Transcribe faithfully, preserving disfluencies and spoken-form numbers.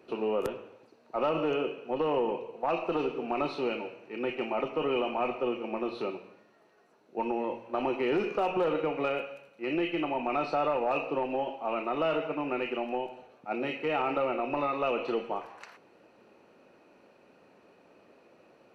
சொல்லுவார். அதாவது முதல் வாழ்த்துறதுக்கு மனசு வேணும், இன்னைக்கும் அடுத்தவர்களை மாற்றுறதுக்கு மனசு வேணும். ஒன்று நமக்கு எதிர்த்தாப்புல இருக்கவங்கள என்னைக்கு நம்ம மனசார வாழ்த்துறோமோ, அவன் நல்லா இருக்கணும்னு நினைக்கிறோமோ, அன்னைக்கே ஆண்டவன் நம்மளை நல்லா வச்சிருப்பான்.